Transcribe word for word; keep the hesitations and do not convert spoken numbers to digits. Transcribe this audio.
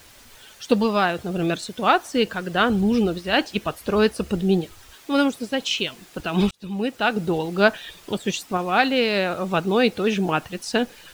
Что бывают, например, ситуации, когда нужно взять и подстроиться под меня. Ну, потому что зачем? Потому что мы так долго существовали в одной и той же матрице,